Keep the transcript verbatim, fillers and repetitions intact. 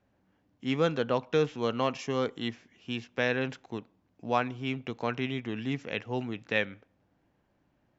even the doctors were not sure if his parents could want him to continue to live at home with them